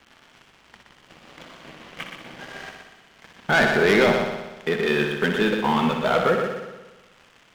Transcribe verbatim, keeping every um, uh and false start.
Alright, so there you go. It is printed on the fabric.